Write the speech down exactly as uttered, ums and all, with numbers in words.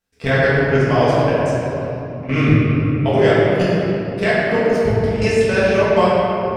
Kerkerkumpels Mausepads. Hm, oh ja, hier, kerkerkumpels punkt de slash shop